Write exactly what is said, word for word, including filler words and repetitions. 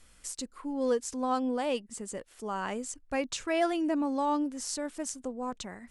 to cool its long legs as it flies by trailing them along the surface of the water.